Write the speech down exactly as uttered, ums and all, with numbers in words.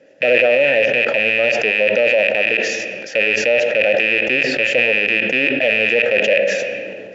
Baragaya has made commitments to voters on public services, productivity, social mobility, and major projects.